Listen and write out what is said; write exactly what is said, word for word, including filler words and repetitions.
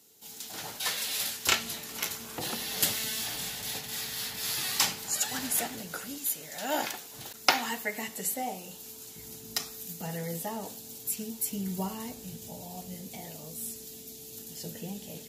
It's twenty-seven degrees here. Ugh. Oh, I forgot to say, butter is out. T T Y and all them L's. It's a pancake.